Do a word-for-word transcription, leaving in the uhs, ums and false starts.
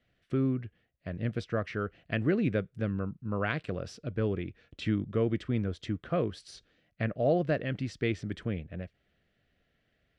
food and infrastructure, and really the, the miraculous ability to go between those two coasts and all of that empty space in between. And if